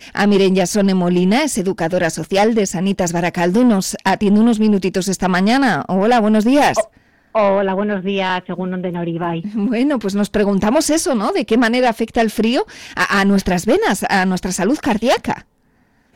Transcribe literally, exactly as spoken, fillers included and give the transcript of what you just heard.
A Mireia Sone Molina es educadora social de Sanitas Baracaldo. Nos atiende unos minutitos esta mañana. Hola, buenos días. Oh, hola, buenos días, según donde Noribay. Bueno, pues nos preguntamos eso, ¿no? ¿De qué manera afecta el frío a, a nuestras venas, a nuestra salud cardíaca?